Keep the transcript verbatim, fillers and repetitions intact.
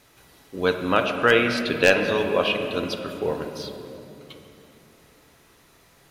With much praise to Denzel Washington's performance.